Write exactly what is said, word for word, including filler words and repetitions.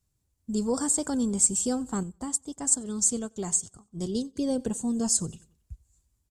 Dibújase con indecisión fantástica sobre un cielo clásico, de límpido y profundo azul.